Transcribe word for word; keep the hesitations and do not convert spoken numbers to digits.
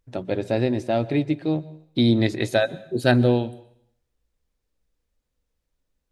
No, pero estás en estado crítico y ne- estás usando